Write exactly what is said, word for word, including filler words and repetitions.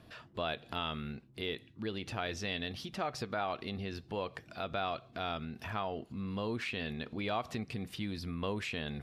But um, it really ties in. And he talks about in his book about um, how motion, we often confuse motion